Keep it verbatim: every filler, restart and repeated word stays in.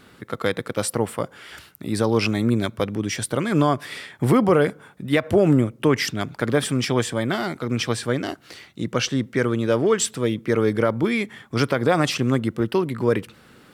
какая-то катастрофа и заложенная мина под будущее страны. Но выборы, я помню точно, когда все началась война, когда началась война, и пошли первые недовольства, и первые гробы, уже тогда начали многие политологи говорить: